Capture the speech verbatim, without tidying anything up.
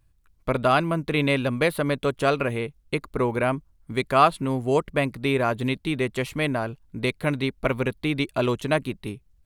ਪ੍ਰਧਾਨ ਮੰਤਰੀ ਨੇ ਲੰਬੇ ਸਮੇਂ ਤੋਂ ਚੱਲ ਰਹੇ ਇੱਕ ਪ੍ਰੋਗਰਾਮ ਵਿਕਾਸ ਨੂੰ ਵੋਟ ਬੈਂਕ ਦੀ ਰਾਜਨੀਤੀ ਦੇ ਚਸ਼ਮੇ ਨਾਲ ਦੇਖਣ ਦੀ ਪ੍ਰਵਿਰਤੀ ਦੀ ਆਲੋਚਨਾ ਕੀਤੀ।